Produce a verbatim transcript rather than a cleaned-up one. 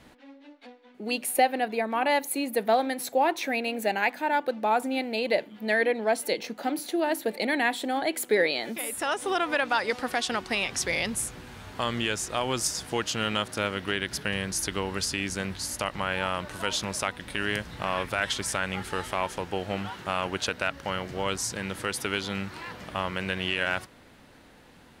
Week seven of the Armada F C's development squad trainings, and I caught up with Bosnian native Nerden Rustic, who comes to us with international experience. Okay, tell us a little bit about your professional playing experience. Um, yes, I was fortunate enough to have a great experience to go overseas and start my um, professional soccer career uh, of actually signing for VfL Bochum, uh, which at that point was in the first division, um, and then a year after.